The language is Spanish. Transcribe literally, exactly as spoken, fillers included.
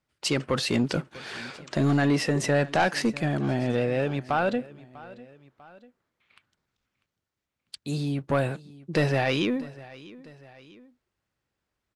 cien por ciento. Tengo una licencia de taxi que me heredé de mi padre. Y pues desde ahí